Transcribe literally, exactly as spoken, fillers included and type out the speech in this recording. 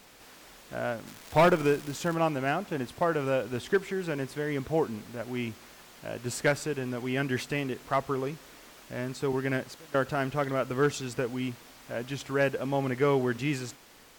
uh, part of the, the Sermon on the Mount, and it's part of the, the Scriptures, and it's very important that we uh, discuss it and that we understand it properly. And so we're going to spend our time talking about the verses that we uh, just read a moment ago, where Jesus